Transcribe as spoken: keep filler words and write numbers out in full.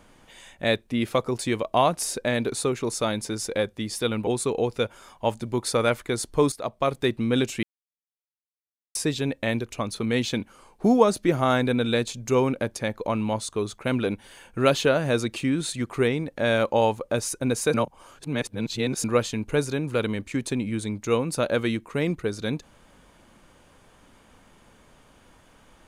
at the Faculty of Arts and Social Sciences at the Stellenbosch, also author of the book South Africa's Post-Apartheid Military Decision and Transformation. Who was behind an alleged drone attack on Moscow's Kremlin? Russia has accused Ukraine uh, of an assassination. Russian President Vladimir Putin using drones. However, Ukraine President